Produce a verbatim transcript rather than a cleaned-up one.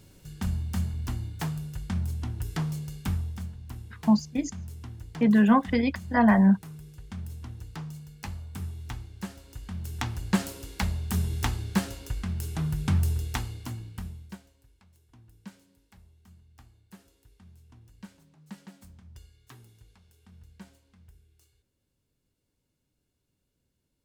Francis et de Jean-Félix Lalanne.